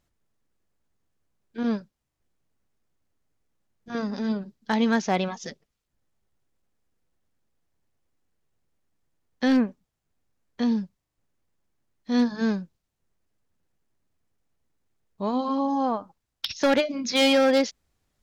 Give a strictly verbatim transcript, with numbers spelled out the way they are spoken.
うん。うんうん。あります、あります。うん。うん。うんうん。おー。基礎練重要です。